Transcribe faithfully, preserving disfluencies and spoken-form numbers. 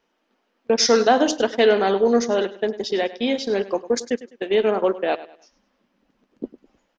Los soldados trajeron a algunos adolescentes iraquíes en el compuesto y procedieron a golpearlos.